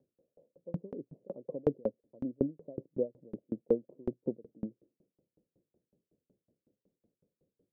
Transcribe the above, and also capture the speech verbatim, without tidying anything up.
Also, it is not uncommon to have unevenly sized breasts when she's going through puberty.